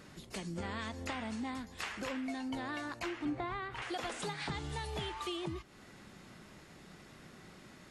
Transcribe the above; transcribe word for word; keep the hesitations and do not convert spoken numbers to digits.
Ika na, tara na, doon na nga ang punta. Labas lahat ng ngipin.